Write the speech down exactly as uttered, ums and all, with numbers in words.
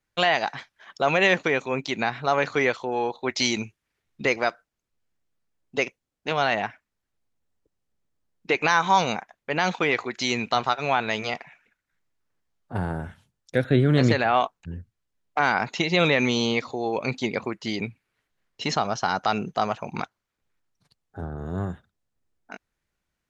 แรกอ่ะเราไม่ได้ไปคุยกับครูอังกฤษนะเราไปคุยกับครูครูจีนเด็กแบบเด็กเรียกว่าอะไรอ่ะเด็กหน้าห้องอ่ะไปนั่งคุยกับครูจีนตอนพักกลางวันอะไรเงี้ยอ่าก็คือที่โรงเรียนมีแล้วเสร็จแล้วอ่าที่ที่โรงเรียนมีครูอังกฤษกับครูจีนที่สอนภาษาตอนตอนประถมอ่ะอ่า